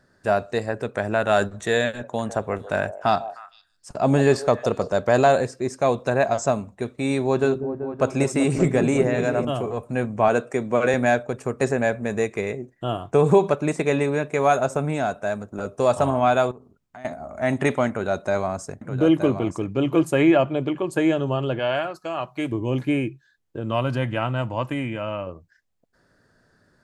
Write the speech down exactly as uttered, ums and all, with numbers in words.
जाते हैं तो पहला राज्य कौन सा पड़ता है? हाँ, अब मुझे इसका उत्तर पता है। पहला इस, इसका उत्तर है असम, क्योंकि वो जो पतली सी गली है, अगर हम छो- हाँ अपने भारत के बड़े मैप को छोटे से मैप में देखें हाँ तो वो पतली सी गली हुई के बाद असम ही आता है, मतलब तो असम हाँ। हमारा एंट्री पॉइंट हो जाता है वहां से, हो जाता है बिल्कुल वहां बिल्कुल से। बिल्कुल सही, आपने बिल्कुल सही अनुमान लगाया है उसका। आपकी भूगोल की नॉलेज है, ज्ञान है, बहुत ही